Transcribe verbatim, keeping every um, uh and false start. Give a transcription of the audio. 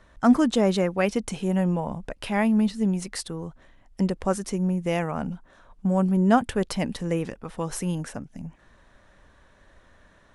Uncle J J waited to hear no more, but carrying me to the music stool and depositing me thereon, warned me not to attempt to leave it before singing something.